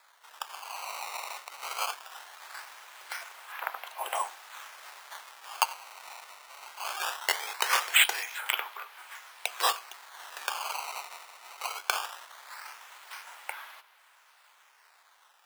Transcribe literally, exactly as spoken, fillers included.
Oh no. Can you take a mistake? Look.